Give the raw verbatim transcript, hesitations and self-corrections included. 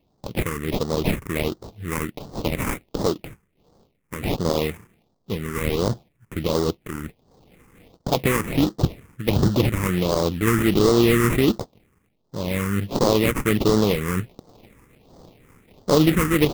I'll turn this a nice light, light um, coat of snow in the area, because I let the hot-air sheet that we got on uh, blizzard earlier this week, um, so that's been thrown away. And because of the